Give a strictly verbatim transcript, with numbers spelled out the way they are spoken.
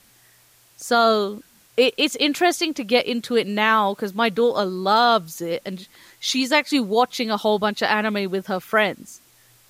So it, it's interesting to get into it now because my daughter loves it and she's actually watching a whole bunch of anime with her friends.